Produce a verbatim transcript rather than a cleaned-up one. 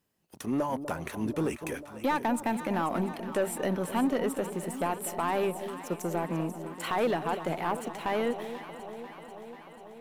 Oder nachdenken und überlegen. Ja, ganz, ganz genau. Und das Interessante ist, dass dieses Jahr zwei sozusagen Teile hat. Der erste Teil